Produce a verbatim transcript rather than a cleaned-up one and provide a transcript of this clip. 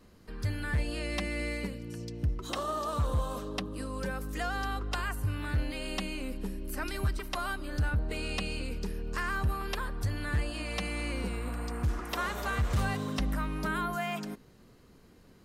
Deny it. Oh, you the flow past money. Tell me what your formula be. I will not deny it. Five, five, foot, would you come my way?